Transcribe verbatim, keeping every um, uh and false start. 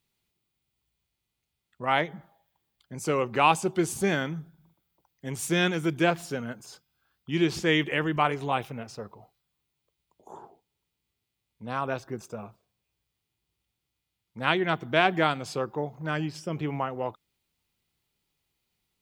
Right? And so if gossip is sin, and sin is a death sentence, you just saved everybody's life in that circle. Now that's good stuff. Now you're not the bad guy in the circle. Now you, some people might walk